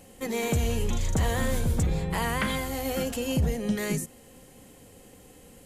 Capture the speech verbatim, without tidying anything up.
I, I keep it nice.